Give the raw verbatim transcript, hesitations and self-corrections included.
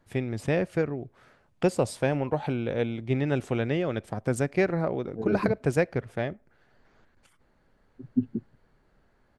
فين مسافر وقصص، فاهم؟ ونروح ال- الجنينة الفلانية وندفع تذاكرها وكل حاجة بتذاكر، فاهم؟